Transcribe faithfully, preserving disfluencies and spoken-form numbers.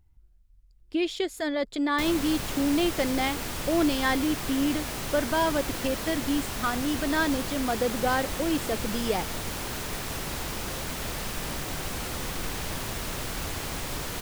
किश संरचनाएं गी छूह्‌ने कन्नै होने आह्‌ली पीड़ प्रभावत खेतर गी स्थानी बनाने च मददगार होई सकदी ऐ।